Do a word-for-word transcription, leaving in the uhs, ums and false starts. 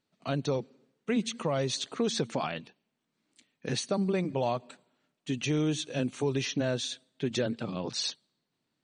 and to preach Christ crucified, a stumbling block to Jews and foolishness to Gentiles.